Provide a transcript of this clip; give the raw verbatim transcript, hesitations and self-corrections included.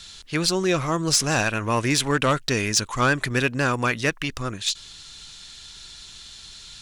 He was only a harmless lad, and while these were dark days, a crime committed now might yet be punished.